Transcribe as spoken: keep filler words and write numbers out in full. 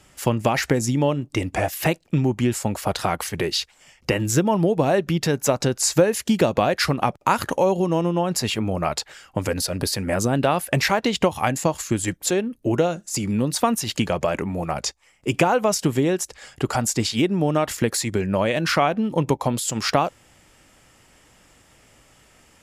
von Waschbär Simon den perfekten Mobilfunkvertrag für dich. Denn Simon Mobile bietet satte zwölf Gigabyte schon ab acht Euro neunundneunzig im Monat. Und wenn es ein bisschen mehr sein darf, entscheide dich doch einfach für siebzehn oder siebenundzwanzig Gigabyte im Monat. Egal was du wählst, du kannst dich jeden Monat flexibel neu entscheiden und bekommst zum Start